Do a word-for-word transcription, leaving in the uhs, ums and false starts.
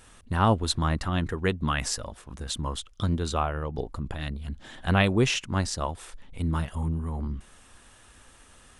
Now was my time to rid myself of this most undesirable companion, and I wished myself in my own room.